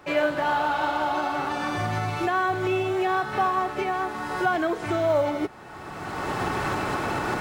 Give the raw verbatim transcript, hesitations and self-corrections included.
Eu na minha pátria, lá não sou